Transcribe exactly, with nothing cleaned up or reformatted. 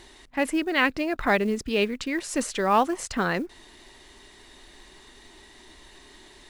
Has he been acting a part in his behavior to your sister all this time?